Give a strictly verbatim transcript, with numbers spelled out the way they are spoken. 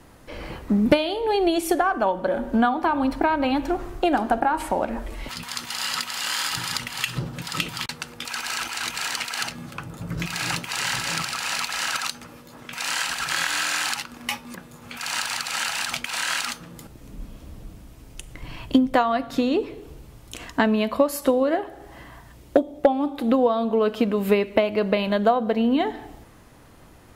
Bem no início da dobra, não tá muito para dentro e não tá para fora. Então aqui a minha costura, o ponto do ângulo aqui do V pega bem na dobrinha.